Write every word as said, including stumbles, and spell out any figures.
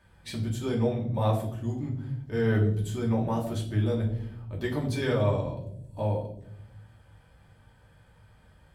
som betyder enormt meget for klubben, øh, betyder enormt meget for spillerne, og det kommer til at, at